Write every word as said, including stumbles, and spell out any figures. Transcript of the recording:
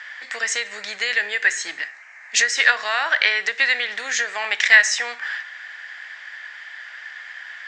pour essayer de vous guider le mieux possible. Je suis Aurore et depuis deux mille douze, je vends mes créations